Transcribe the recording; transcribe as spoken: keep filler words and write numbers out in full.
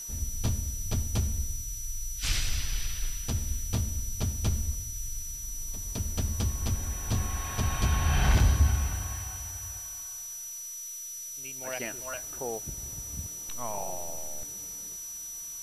Need more I can't more pull. Oh.